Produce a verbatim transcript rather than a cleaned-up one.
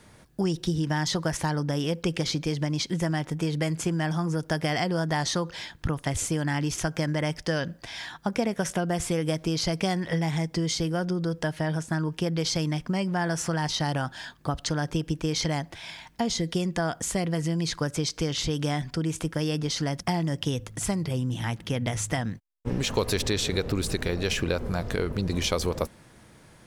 Új kihívások a szállodai értékesítésben és üzemeltetésben címmel hangzottak el előadások professzionális szakemberektől. A kerekasztal beszélgetéseken lehetőség adódott a felhasználó kérdéseinek megválaszolására, kapcsolatépítésre. Elsőként a szervező Miskolc és térsége turisztikai egyesület elnökét, Szendrei Mihályt kérdeztem. Miskolc és térsége turisztikai egyesületnek mindig is az volt a